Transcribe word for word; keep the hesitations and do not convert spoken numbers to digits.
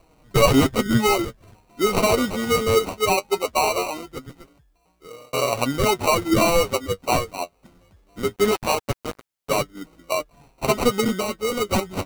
ये सारी चीजें मैं इसलिए आपको बता रहा हूँ कि हमने उठा लिया है समझदार साथ, लेकिन राजनीति के साथ सबसे बड़ी बात है ना